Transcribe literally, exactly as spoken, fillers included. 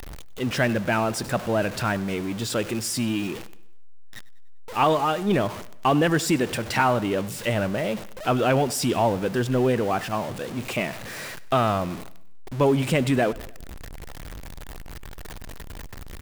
and trying to balance a couple at a time, maybe, just so I can see. I'll, I, you know, I'll never see the totality of anime. I, I won't see all of it. There's no way to watch all of it. You can't. Um, but you can't do that with